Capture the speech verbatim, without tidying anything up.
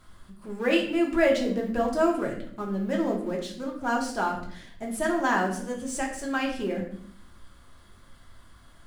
A great new bridge had been built over it, on the middle of which Little Klaus stopped and said aloud so that the sexton might hear,